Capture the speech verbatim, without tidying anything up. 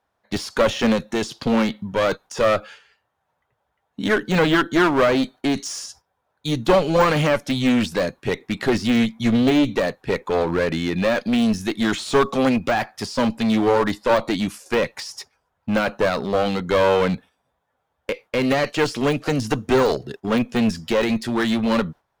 discussion at this point, but uh, you're you know you're you're right. It's you don't want to have to use that pick because you you made that pick already, and that means that you're circling back to something you already thought that you fixed not that long ago, and and that just lengthens the build. It lengthens getting to where you want to